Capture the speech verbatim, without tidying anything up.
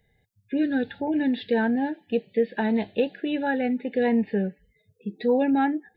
Für Neutronensterne gibt es eine äquivalente Grenze, die Tolman